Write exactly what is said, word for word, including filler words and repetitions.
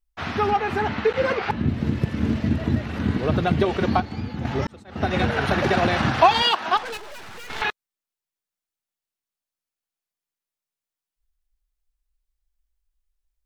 Keluar dari sana, tinggi lagi. Bola tendang jauh ke depan. Belum selesai pertandingan, bisa dikejar oleh... Oh!